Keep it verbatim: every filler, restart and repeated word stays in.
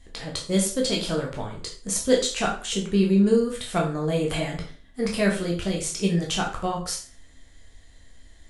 At this particular point, the split chuck should be removed from the lathe head and carefully placed in the chuck box.